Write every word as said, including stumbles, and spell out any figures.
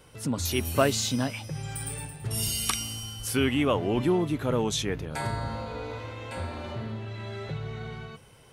いつも失敗しない。次はお行儀から教えてやる。